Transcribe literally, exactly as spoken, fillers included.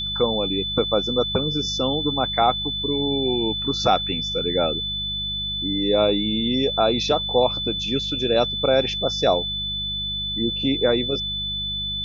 macacão ali, fazendo a transição do macaco pro, pro Sapiens, tá ligado? E aí, aí já corta disso direto pra era espacial. E o que aí você